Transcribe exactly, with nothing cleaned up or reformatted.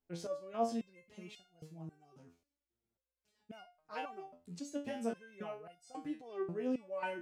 ourselves, but we also need to be patient with one another. Now, I don't know. It just depends on who you are, right? Some people are really wired